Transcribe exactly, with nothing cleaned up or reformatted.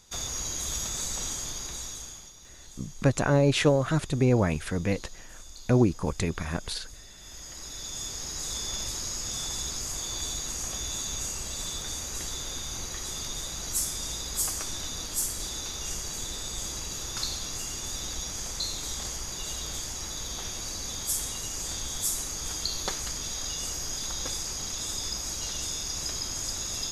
But I shall have to be away for a bit. A week or two, perhaps.